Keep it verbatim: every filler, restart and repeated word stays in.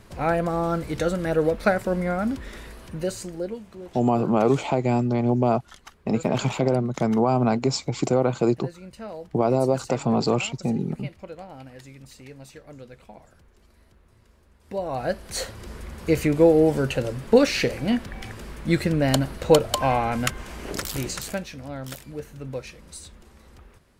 I'm on. It doesn't matter what platform you're on. This little glitch. هما ما قالوش حاجة عنه يعني هما يعني كان آخر حاجة لما كان واقع من على الجسر كان في طيارة أخدته وبعدها بقى اختفى ما ظهرش تاني. But if you go over to the bushing, you can then put on the suspension arm with the bushings.